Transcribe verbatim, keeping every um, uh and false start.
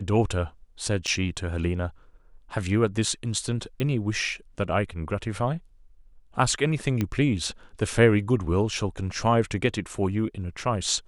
"Daughter," said she to Helena, "have you at this instant any wish that I can gratify? Ask anything you please, the Fairy Goodwill shall contrive to get it for you in a trice.